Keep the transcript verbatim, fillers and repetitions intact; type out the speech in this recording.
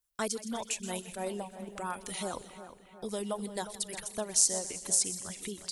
I did not remain very long on the brow of the hill, although long enough to make a thorough survey of the scene at my feet.